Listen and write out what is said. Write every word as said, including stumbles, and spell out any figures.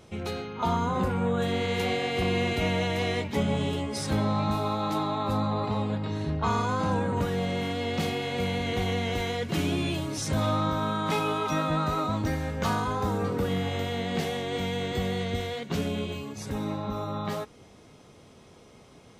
Our wedding song, our wedding song, our wedding song.